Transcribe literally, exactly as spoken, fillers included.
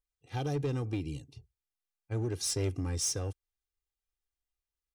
Had I been obedient, I would have saved myself